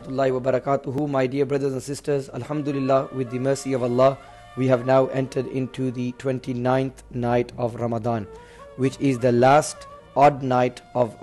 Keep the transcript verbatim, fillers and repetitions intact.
Wa barakatuhu. My dear brothers and sisters, Alhamdulillah, with the mercy of Allah, we have now entered into the twenty-ninth night of Ramadan, which is the last odd night of